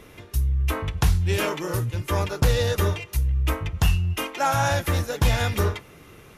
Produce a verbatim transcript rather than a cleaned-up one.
They're working for the devil. Life is a gamble.